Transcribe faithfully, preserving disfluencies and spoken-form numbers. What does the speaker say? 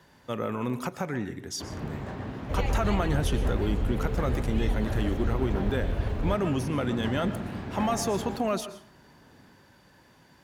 나라로는 카타르를 얘기를 했습니다. 카타르만이 할 수 있다고 그 카타르한테 굉장히 강력하게 요구를 하고 있는데 그 말은 무슨 말이냐면 하마스와 소통할 수